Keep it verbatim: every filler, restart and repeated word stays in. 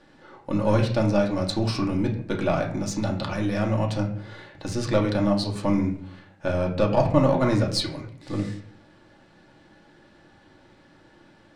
und euch dann, sage ich mal, als Hochschule mitbegleiten. Das sind dann drei Lernorte. Das ist, glaube ich, dann auch so von, äh, da braucht man eine Organisation. So